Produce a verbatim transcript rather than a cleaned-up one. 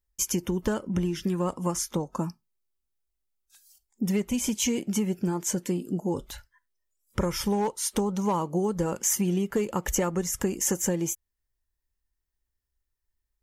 Института Ближнего Востока. две тысячи девятнадцатый год. Прошло сто два года с Великой Октябрьской социалистической